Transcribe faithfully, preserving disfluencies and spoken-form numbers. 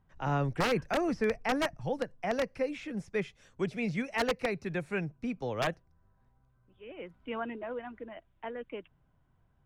Um, great. Oh, so allo- hold it. Allocation special, which means you allocate to different people, right? Yes. Do you want to know when I'm going to allocate